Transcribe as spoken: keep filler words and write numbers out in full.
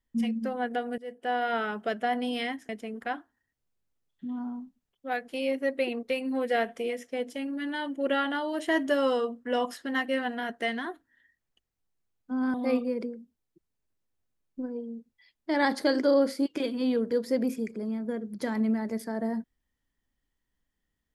Sketching तो मतलब मुझे इतना पता नहीं है स्केचिंग का। हाँ। बाकी ऐसे पेंटिंग हो जाती है, स्केचिंग में ना पूरा ना वो शायद ब्लॉक्स बना के बनाते हैं ना। हाँ सही हाँ। कह रही हूँ। वही। यार आजकल तो सीख लेंगे, यूट्यूब से भी सीख लेंगे अगर जाने में आता सारा है।